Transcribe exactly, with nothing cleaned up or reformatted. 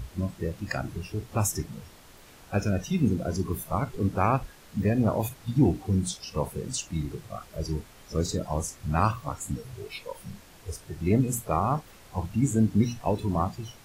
noch der gigantische Plastikmüll. Alternativen sind also gefragt und da werden ja oft Biokunststoffe ins Spiel gebracht, also solche aus nachwachsenden Rohstoffen. Das Problem ist da, auch die sind nicht automatisch